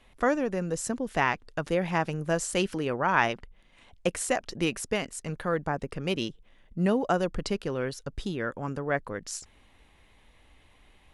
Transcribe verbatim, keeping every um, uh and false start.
Further than the simple fact of their having thus safely arrived, except the expense incurred by the committee, no other particulars appear on the records.